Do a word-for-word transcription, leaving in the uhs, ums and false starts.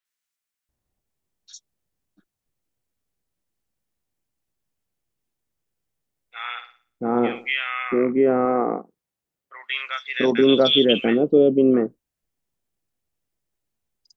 हाँ। हाँ, क्योंकि हाँ, क्योंकि हाँ प्रोटीन काफी रहता है ना प्रोटीन काफी उसमें रहता है ना सोयाबीन में।